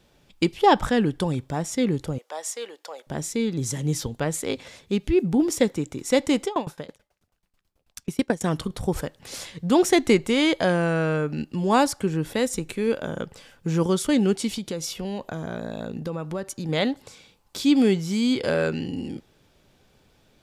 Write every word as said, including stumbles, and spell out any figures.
Et puis après, le temps est passé, le temps est passé, le temps est passé, les années sont passées. Et puis, boum, cet été. Cet été, en fait, il s'est passé un truc trop fait. Donc cet été, euh, moi, ce que je fais, c'est que euh, je reçois une notification euh, dans ma boîte email qui me dit euh,